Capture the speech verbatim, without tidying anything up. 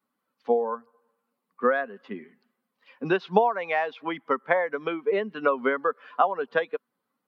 for gratitude. And this morning, as we prepare to move into November, I want to take a